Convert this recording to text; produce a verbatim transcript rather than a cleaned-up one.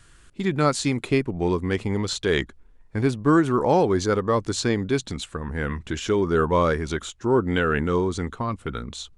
He did not seem capable of making a mistake, and his birds were always at about the same distance from him to show thereby his extraordinary nose and confidence.